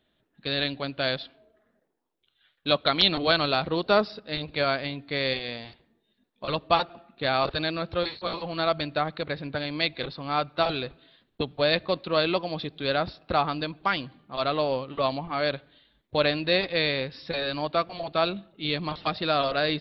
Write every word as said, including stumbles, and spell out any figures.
Hay que tener en cuenta eso. Los caminos, bueno, las rutas en que, en que o los paths que va a tener nuestro videojuego es una de las ventajas que presentan en Maker, son adaptables. Tú puedes construirlo como si estuvieras trabajando en Paint, ahora lo, lo vamos a ver. Por ende, eh, se denota como tal y es más fácil a la hora de